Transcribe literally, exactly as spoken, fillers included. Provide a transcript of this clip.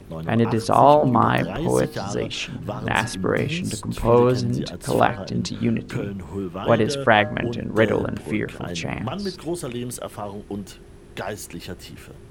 and it is all my poetization and aspiration to compose and to collect into unity what is fragment and riddle and fearful chance. Mann mit großer Lebenserfahrung und geistlicher Tiefe.